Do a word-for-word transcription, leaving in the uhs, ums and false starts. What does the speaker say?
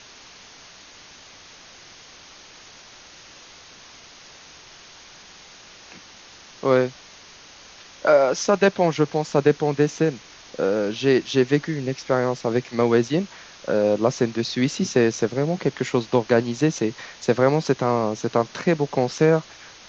Ouais. Euh, ça dépend, je pense, ça dépend des scènes. Euh, j'ai, j'ai vécu une expérience avec Mawazine. Euh, la scène de celui-ci, c'est, c'est vraiment quelque chose d'organisé. C'est, c'est vraiment, c'est un, c'est un très beau concert.